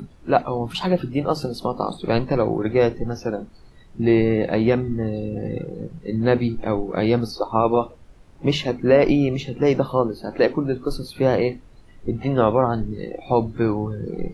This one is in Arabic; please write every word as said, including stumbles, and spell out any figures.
لا هو مفيش حاجه في الدين اصلا اسمها تعصب. يعني انت لو رجعت مثلا لايام النبي او ايام الصحابه مش هتلاقي مش هتلاقي ده خالص. هتلاقي كل القصص فيها ايه؟ الدين عباره عن حب و